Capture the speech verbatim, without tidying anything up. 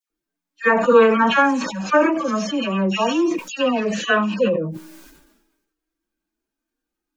La cruel matanza fue reconocida en el país y en el extranjero.